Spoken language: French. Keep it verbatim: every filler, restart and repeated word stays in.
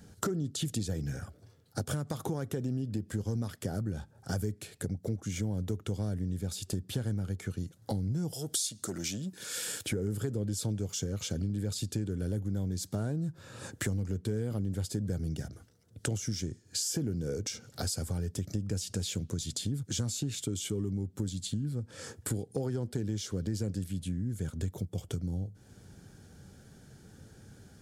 cognitive designer. Après un parcours académique des plus remarquables, avec comme conclusion un doctorat à l'université Pierre et Marie Curie en neuropsychologie, tu as œuvré dans des centres de recherche à l'université de La Laguna en Espagne, puis en Angleterre, à l'université de Birmingham. Ton sujet, c'est le nudge, à savoir les techniques d'incitation positive. J'insiste sur le mot positive pour orienter les choix des individus vers des comportements